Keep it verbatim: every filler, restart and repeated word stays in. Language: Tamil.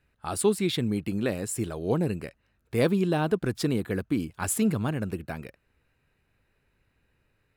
அசோசியேஷன் மீட்டிங்ல சில ஓனருங்க தேவையில்லாத பிரச்சனைய கிளப்பி அசிங்கமா நடந்துக்கிட்டாங்க.